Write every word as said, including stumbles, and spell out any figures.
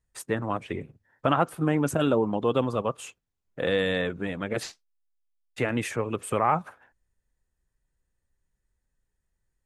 فستان وما اعرفش ايه. فانا حاطط في دماغي مثلا لو الموضوع ده ما ظبطش، آه، ما جاش يعني الشغل بسرعه.